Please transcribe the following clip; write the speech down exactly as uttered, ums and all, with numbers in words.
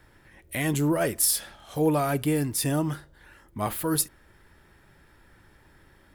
Andrew writes, hola again, Tim. My first